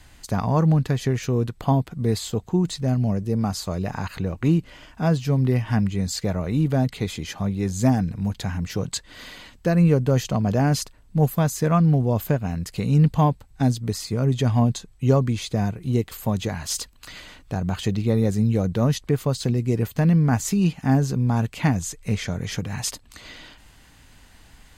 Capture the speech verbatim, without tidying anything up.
استعار منتشر شد، پاپ به سکوت در مورد مسائل اخلاقی از جمله همجنسگرایی و کشیش‌های زن متهم شد. در این یادداشت آمده است مفسران موافقند که این پاپ از بسیاری جهات یا بیشتر یک فاجعه است. در بخش دیگری از این یادداشت به فاصله گرفتن مسیح از مرکز اشاره شده است.